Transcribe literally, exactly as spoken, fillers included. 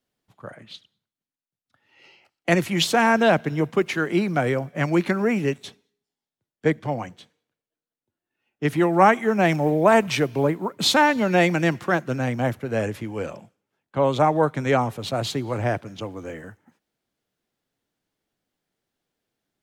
of Christ. And if you sign up and you'll put your email, and we can read it, big point. If you'll write your name legibly, sign your name and then print the name after that, if you will. Because I work in the office, I see what happens over there.